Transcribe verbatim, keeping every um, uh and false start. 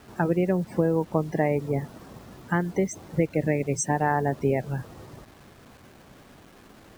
abrieron fuego contra ella, antes de que regresara a la tierra.